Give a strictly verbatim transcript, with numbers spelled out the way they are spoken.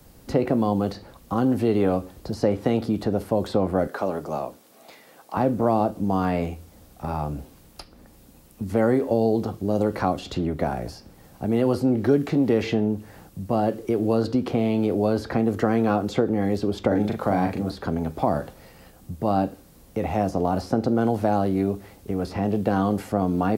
take a moment on video to say thank you to the folks over at Color Glow. I brought my um, very old leather couch to you guys. I mean, it was in good condition, but it was decaying. It was kind of drying out in certain areas. It was starting to crack and was coming apart. But it has a lot of sentimental value. It was handed down from my